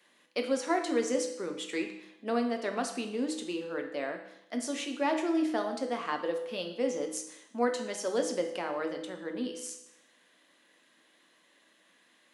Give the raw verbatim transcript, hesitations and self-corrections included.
It was hard to resist Broom Street, knowing that there must be news to be heard there, and so she gradually fell into the habit of paying visits, more to Miss Elizabeth Gower than to her niece.